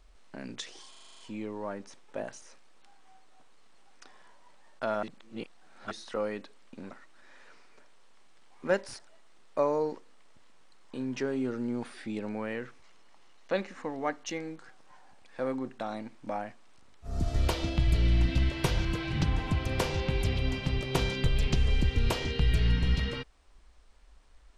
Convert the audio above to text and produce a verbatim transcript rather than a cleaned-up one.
and he writes path. Uh, destroyed. That's all. Enjoy your new firmware. Thank you for watching. Have a good time. Bye.